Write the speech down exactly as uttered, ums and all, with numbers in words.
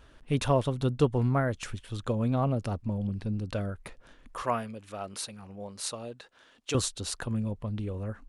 He thought of the double march which was going on at that moment in the dark, crime advancing on one side, justice coming up on the other.